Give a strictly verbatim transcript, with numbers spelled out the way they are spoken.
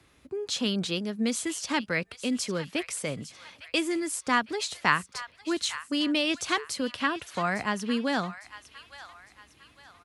The changing of Missus Tebrick into a vixen is an established fact which we may attempt to account for as we will.